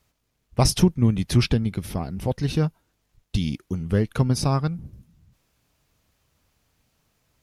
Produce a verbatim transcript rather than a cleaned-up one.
Was tut nun die zuständige Verantwortliche, die Umweltkommissarin?